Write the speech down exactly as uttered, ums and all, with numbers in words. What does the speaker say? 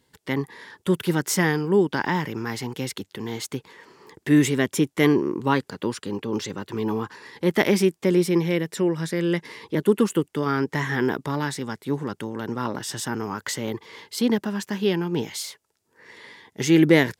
tutkivat sään luuta äärimmäisen keskittyneesti. Pyysivät sitten, vaikka tuskin tunsivat minua, että esittelisin heidät sulhaselle, ja tutustuttuaan tähän palasivat juhlatuulen vallassa sanoakseen, siinäpä vasta hieno mies. Gilbert